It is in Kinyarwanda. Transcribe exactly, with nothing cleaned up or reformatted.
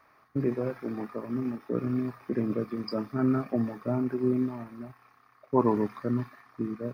Ubundi bari umugabo n'umugore ni ukwirengagiza nkana umugambi w'Imana wo kororoka no kugwira